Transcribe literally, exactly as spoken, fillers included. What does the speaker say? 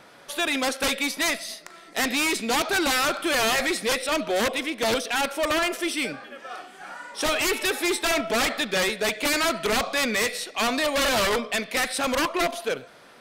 He must take his nets, and he is not allowed to have his nets on board if he goes out for line fishing. So if the fish don't bite today, they cannot drop their nets on their way home and catch some rock lobster.